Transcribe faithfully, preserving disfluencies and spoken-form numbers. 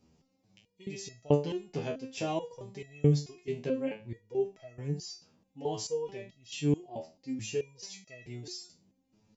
It is important to have the child continues to interact with both parents more so than issue of tuition schedules.